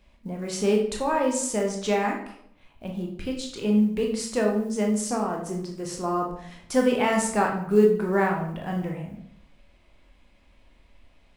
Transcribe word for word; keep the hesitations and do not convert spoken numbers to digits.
"Never say it twice," says Jack, and he pitched in big stones and sods into the slob till the Ass got good ground under him.